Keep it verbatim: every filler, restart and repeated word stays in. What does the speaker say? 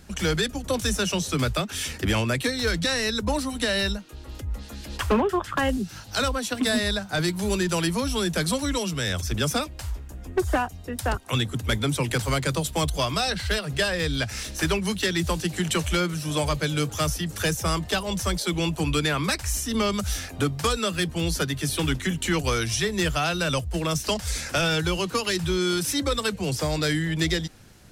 Club. Et pour tenter sa chance ce matin, eh bien, on accueille Gaëlle. Bonjour Gaëlle. Bonjour Fred. Alors ma chère Gaëlle, avec vous on est dans les Vosges, on est à Xon-rue-Longemer, c'est bien ça ? C'est ça, c'est ça. On écoute Magnum sur le quatre-vingt-quatorze point trois. Ma chère Gaëlle, c'est donc vous qui allez tenter Culture Club. Je vous en rappelle le principe, très simple. quarante-cinq secondes pour me donner un maximum de bonnes réponses à des questions de culture générale. Alors pour l'instant, euh, le record est de six bonnes réponses. Hein. On a eu une égalité.